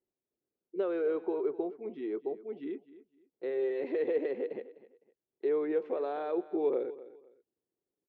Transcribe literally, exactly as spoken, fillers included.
Não, eu, eu, co- eu confundi, eu confundi. É, eu ia falar o Corra.